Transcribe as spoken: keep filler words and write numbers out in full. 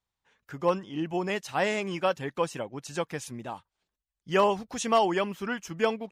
그건 일본의 자해행위가 될 것이라고 지적했습니다. 이어 후쿠시마 오염수를 주변국